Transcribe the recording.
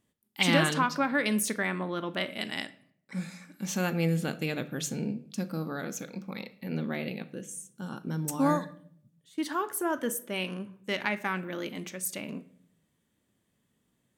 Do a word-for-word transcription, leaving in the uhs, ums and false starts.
She and does talk about her Instagram a little bit in it. So that means that the other person took over at a certain point in the writing of this uh, memoir. Well, she talks about this thing that I found really interesting.